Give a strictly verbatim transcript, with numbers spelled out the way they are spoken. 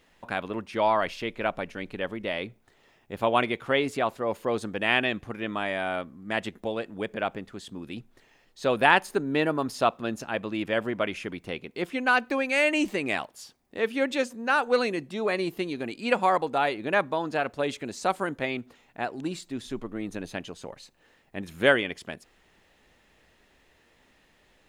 I have a little jar. I shake it up. I drink it every day. If I want to get crazy, I'll throw a frozen banana and put it in my uh, Magic Bullet and whip it up into a smoothie. So that's the minimum supplements I believe everybody should be taking. If you're not doing anything else, if you're just not willing to do anything, you're going to eat a horrible diet, you're going to have bones out of place, you're going to suffer in pain, at least do Super Greens, an essential source. And it's very inexpensive.